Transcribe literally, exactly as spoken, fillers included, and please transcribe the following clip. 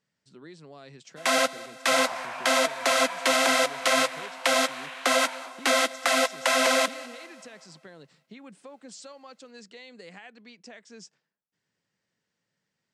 The reason why his track record against Texas, he hated Texas apparently. He would focus so much on this game. They had to beat Texas.